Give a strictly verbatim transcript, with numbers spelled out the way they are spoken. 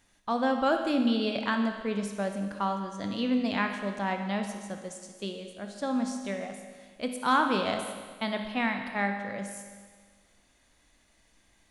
Although both the immediate and the predisposing causes and even the actual diagnosis of this disease are still mysterious, its obvious and apparent characteristics